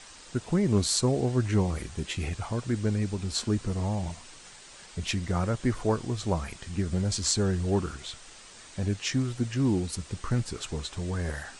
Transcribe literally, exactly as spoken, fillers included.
The queen was so overjoyed that she had hardly been able to sleep at all, and she got up before it was light to give the necessary orders, and to choose the jewels that the princess was to wear.